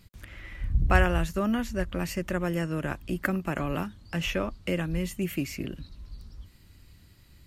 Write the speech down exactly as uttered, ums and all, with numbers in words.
Per a les dones de classe treballadora i camperola, això era més difícil.